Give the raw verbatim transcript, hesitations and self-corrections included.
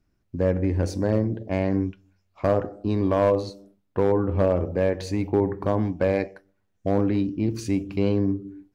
that the husband and her in-laws told her that she could come back only if she came